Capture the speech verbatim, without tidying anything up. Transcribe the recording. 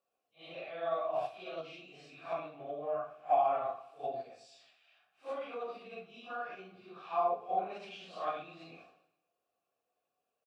in the era of P L G is becoming more product focused. Before we go to dig deeper into how organizations are using